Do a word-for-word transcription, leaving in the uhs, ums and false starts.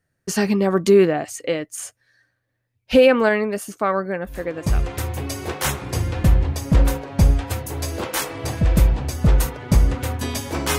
because I can never do this. It's, hey, I'm learning, this is fun, we're going to figure this out.